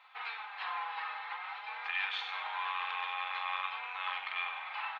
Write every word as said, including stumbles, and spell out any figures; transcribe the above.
Треснула, однако.